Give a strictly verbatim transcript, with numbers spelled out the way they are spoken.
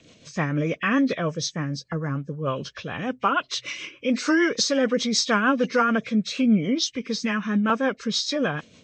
family and Elvis fans around the world, Claire. But in true celebrity style, the drama continues because now her mother, Priscilla,